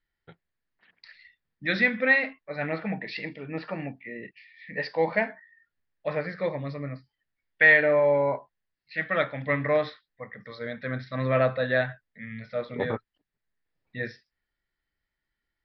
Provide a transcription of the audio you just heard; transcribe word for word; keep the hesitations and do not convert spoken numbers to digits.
Yo siempre, o sea, no es como que siempre, no es como que escoja, o sea, sí escojo más o menos, pero siempre la compro en Ross, porque pues evidentemente está más barata allá en Estados Unidos. Ajá. Y es,